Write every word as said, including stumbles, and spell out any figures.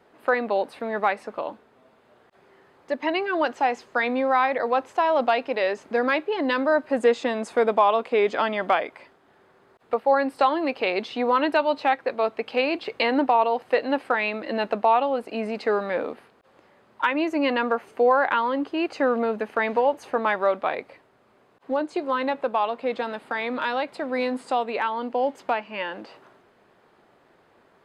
frame bolts from your bicycle. Depending on what size frame you ride or what style of bike it is, there might be a number of positions for the bottle cage on your bike. Before installing the cage, you want to double check that both the cage and the bottle fit in the frame and that the bottle is easy to remove. I'm using a number four Allen key to remove the frame bolts for my road bike. Once you've lined up the bottle cage on the frame, I like to reinstall the Allen bolts by hand.